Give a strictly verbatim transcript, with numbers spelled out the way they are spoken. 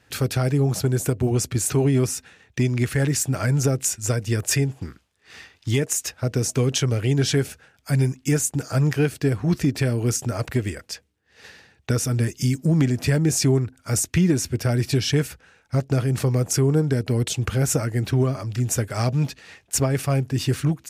Verteidigungsminister Boris Pistorius den gefährlichsten Einsatz seit Jahrzehnten. Jetzt hat das deutsche Marineschiff einen ersten Angriff der Houthi-Terroristen abgewehrt. Das an der E U-Militärmission Aspides beteiligte Schiff hat nach Informationen der deutschen Presseagentur am Dienstagabend zwei feindliche Flugzeuge